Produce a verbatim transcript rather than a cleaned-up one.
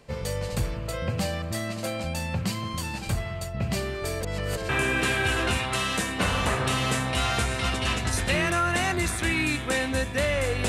Stand on any street when the day